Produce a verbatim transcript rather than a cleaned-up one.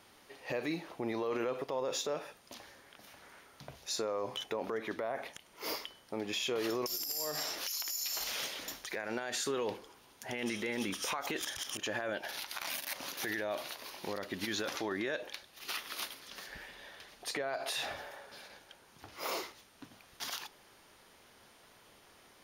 heavy when you load it up with all that stuff. So don't break your back. Let me just show you a little bit more. It's got a nice little handy dandy pocket, which I haven't figured out what I could use that for yet. It's got